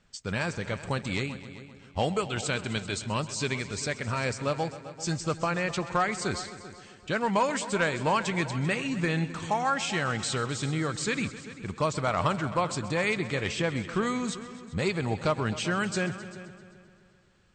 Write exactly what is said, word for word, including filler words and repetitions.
It's the NASDAQ up twenty-eight. Homebuilder sentiment this month sitting at the second highest level since the financial crisis. General Motors today launching its Maven car-sharing service in New York City. It'll cost about a hundred bucks a day to get a Chevy Cruze. Maven will cover insurance and